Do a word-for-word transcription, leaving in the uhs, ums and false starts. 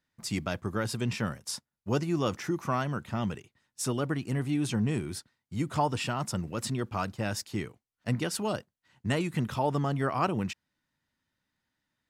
To you by Progressive Insurance. Whether you love true crime or comedy, celebrity interviews or news, you call the shots on what's in your podcast queue. And guess what? Now you can call them on your auto insurance.